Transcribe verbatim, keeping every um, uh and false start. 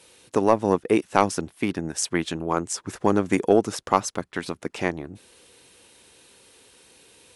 the level of eight thousand feet in this region once with one of the oldest prospectors of the canyon.